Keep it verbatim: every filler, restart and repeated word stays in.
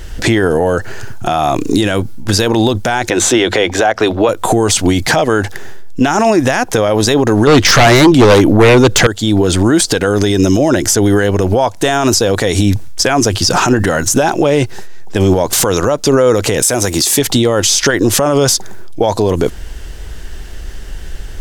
peer, or, um, you know, was able to look back and see, okay, exactly what course we covered. Not only that, though, I was able to really triangulate where the turkey was roosted early in the morning. So we were able to walk down and say, okay, he sounds like he's one hundred yards that way. Then we walk further up the road. Okay, it sounds like he's fifty yards straight in front of us. Walk a little bit